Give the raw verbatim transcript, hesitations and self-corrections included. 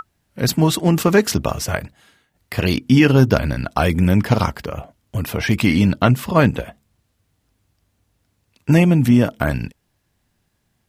Es muss unverwechselbar sein. Kreiere deinen eigenen Charakter und verschicke ihn an Freunde. Nehmen wir ein